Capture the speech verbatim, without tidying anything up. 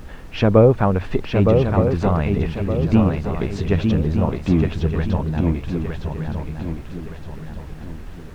Chabot found a fit Chabot agent found design if its suggestion is not viewed as a Breton note.